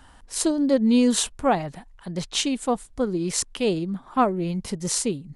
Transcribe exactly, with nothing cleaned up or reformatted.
Soon the news spread, and the chief of police came hurrying to the scene.